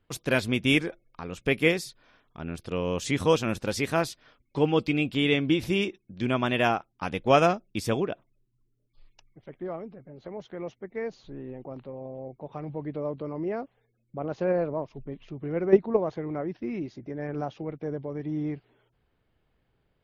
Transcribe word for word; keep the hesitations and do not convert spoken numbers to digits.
transmitir a los peques, a nuestros hijos, a nuestras hijas, cómo tienen que ir en bici de una manera adecuada y segura. Efectivamente, pensemos que los peques, y en cuanto cojan un poquito de autonomía, van a ser, vamos, su, su primer vehículo va a ser una bici, y si tienen la suerte de poder ir